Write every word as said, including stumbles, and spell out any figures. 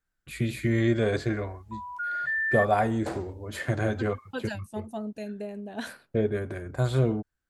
区区的这种表达艺术，我觉得就就或者疯疯癫癫的。对对对，但是